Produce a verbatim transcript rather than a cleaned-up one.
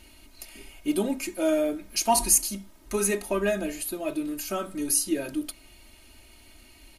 Et donc, euh, je pense que ce qui posait problème à, justement à Donald Trump, mais aussi à d'autres